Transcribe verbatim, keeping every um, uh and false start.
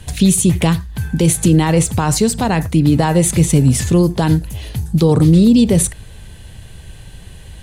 física, destinar espacios para actividades que se disfrutan, dormir y descansar.